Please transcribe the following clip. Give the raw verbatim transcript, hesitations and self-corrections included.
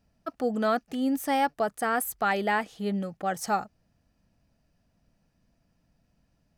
पुग्न तिन सय पचास पाइला हिँड्नुपर्छ।